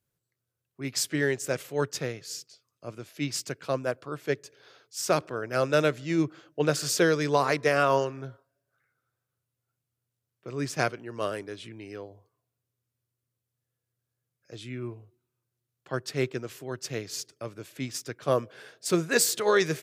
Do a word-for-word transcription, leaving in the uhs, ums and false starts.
We experience that foretaste of the feast to come, that perfect supper. Now, none of you will necessarily lie down, but at least have it in your mind as you kneel, as you partake in the foretaste of the feast to come. So this story, the